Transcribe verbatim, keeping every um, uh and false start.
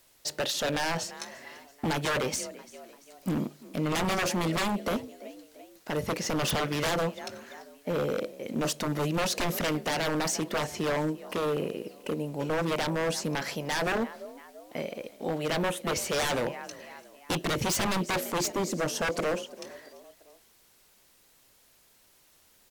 personas mayores. En el año dos mil veinte, parece que se nos ha olvidado, eh, nos tuvimos que enfrentar a una situación que, que ninguno hubiéramos imaginado, eh, hubiéramos deseado. Y precisamente fuisteis vosotros